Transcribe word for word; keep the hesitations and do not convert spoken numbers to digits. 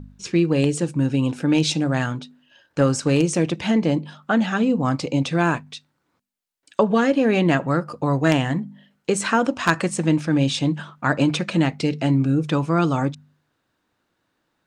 three ways of moving information around. Those ways are dependent on how you want to interact. A wide area network, or W A N, is how the packets of information are interconnected and moved over a large